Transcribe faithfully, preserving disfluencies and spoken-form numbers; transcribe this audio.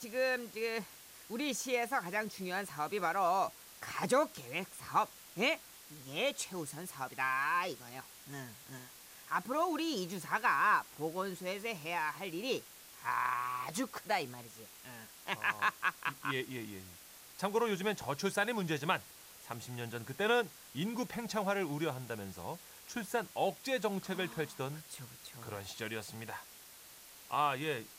지금 이제 우리 시에서 가장 중요한 사업이 바로 가족계획 사업. 예? 이게 최우선 사업이다 이거예요. 응, 응. 앞으로 우리 이주사가 보건소에서 해야 할 일이 아주 크다 이 말이지. 응. 어, 예, 예, 예. 참고로 요즘엔 저출산이 문제지만 삼십 년 전 그때는 인구 팽창화를 우려한다면서 출산 억제 정책을 펼치던 그쵸, 그쵸. 그런 시절이었습니다. 아, 예.